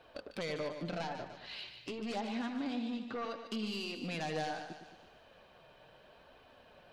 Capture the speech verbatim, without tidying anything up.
pero raro. Y viajé a México y mira, ya